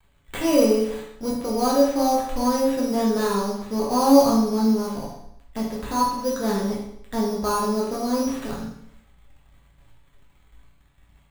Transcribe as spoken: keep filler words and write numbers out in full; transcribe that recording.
Pigs, with the waterfalls pouring from their mouths, were all on one level, at the top of the granite and the bottom of the limestone.